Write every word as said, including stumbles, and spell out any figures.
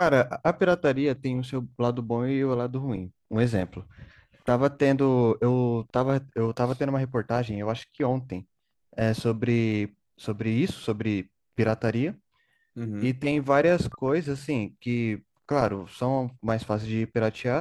Cara, a pirataria tem o seu lado bom e o lado ruim. Um exemplo. Tava tendo, eu tava, eu tava tendo uma reportagem, eu acho que ontem, é, sobre, sobre isso, sobre pirataria. E Uhum. tem várias coisas, assim, que, claro, são mais fáceis de piratear